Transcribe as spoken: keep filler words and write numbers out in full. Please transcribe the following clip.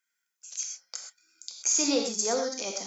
Все леди делают это.